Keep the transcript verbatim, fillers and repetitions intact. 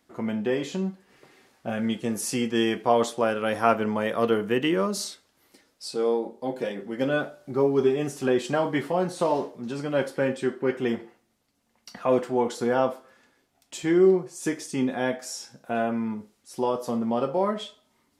recommendation. Um, you can see the power supply that I have in my other videos. So, okay, we're gonna go with the installation. Now, before I install, I'm just gonna explain to you quickly how it works. So you have two sixteen X um, slots on the motherboard.